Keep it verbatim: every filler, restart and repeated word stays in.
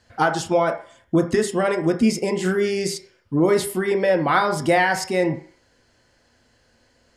I just want, with this running, with these injuries, Royce Freeman, Myles Gaskin,